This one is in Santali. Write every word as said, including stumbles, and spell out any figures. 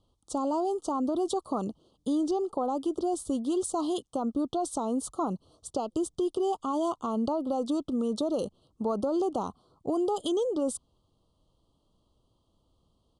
ᱪᱟᱞᱟᱣᱮᱱ ᱪᱟᱸᱫᱳ ᱨᱮ ᱡᱚᱠᱷᱚᱱ ᱤᱧᱨᱮᱱ ᱠᱚᱲᱟ ᱜᱤᱫᱽᱨᱟᱹ ᱥᱤᱜᱤᱞ ᱥᱟᱹᱦᱤᱡ ᱠᱚᱢᱯᱤᱭᱩᱴᱟᱨ ᱥᱟᱭᱮᱱᱥ ᱠᱷᱚᱱ ᱥᱴᱮᱴᱤᱥᱴᱤᱠ ᱨᱮ ᱟᱭᱟᱜ ᱟᱱᱰᱟᱨ ᱜᱨᱮᱡᱩᱭᱮᱴ ᱢᱮᱡᱚᱨᱮ ᱵᱚᱫᱚᱞ ᱞᱮᱫᱟ ᱩᱱᱫᱚ ᱤᱧᱤᱧ ᱨᱟᱹᱥᱠᱟᱹ